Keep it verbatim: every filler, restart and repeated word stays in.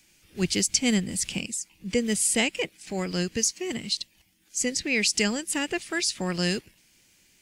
which is ten in this case. Then the second for loop is finished. Since we are still inside the first for loop,